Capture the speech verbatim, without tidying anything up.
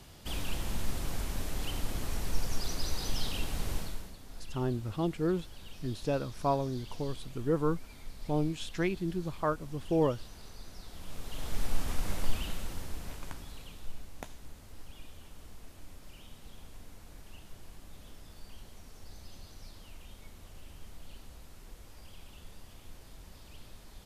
This time the hunters, instead of following the course of the river, plunged straight into the heart of the forest.